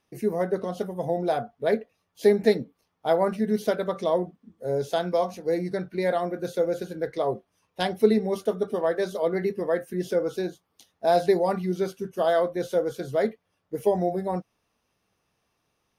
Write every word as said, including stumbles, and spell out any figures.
if you've heard the concept of a home lab, right? Same thing. I want you to set up a cloud uh, sandbox where you can play around with the services in the cloud. Thankfully, most of the providers already provide free services as they want users to try out their services, right? Before moving on